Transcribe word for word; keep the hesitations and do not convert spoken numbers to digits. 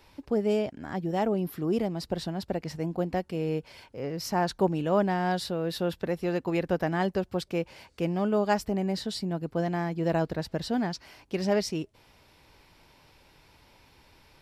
puede ayudar o influir en más personas para que se den cuenta que esas comilonas o esos precios de cubierto tan altos, pues que, que no lo gasten en eso, sino que puedan ayudar a otras personas. Quiero saber si